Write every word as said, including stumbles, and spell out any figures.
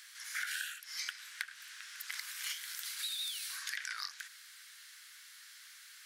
Take that off.